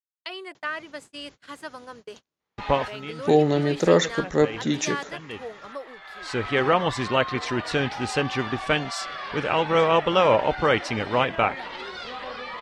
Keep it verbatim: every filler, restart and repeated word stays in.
ꯑꯩꯅ ꯇꯥꯔꯤꯕꯁꯤ ꯊꯥꯖꯕ ꯉꯝꯗꯦ. Полнометражка про птичек. Sergio Ramos is likely to return to the centre of defence with Alvaro Arbeloa operating at right back.